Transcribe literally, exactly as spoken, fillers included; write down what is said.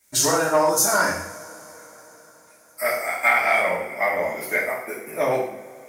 He's running all the time. I, I, I don't I don't understand. I, you know,